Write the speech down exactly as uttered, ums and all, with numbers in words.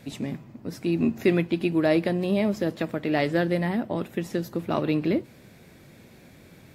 बीच में उसकी फिर मिट्टी की गुड़ाई करनी है, उसे अच्छा फर्टिलाइजर देना है और फिर से उसको फ्लावरिंग के लिए